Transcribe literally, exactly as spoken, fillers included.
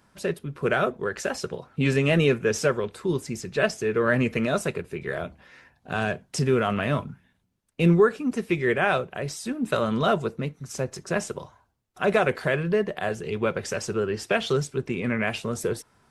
websites we put out were accessible, using any of the several tools he suggested or anything else I could figure out uh, to do it on my own. In working to figure it out, I soon fell in love with making sites accessible. I got accredited as a web accessibility specialist with the International Association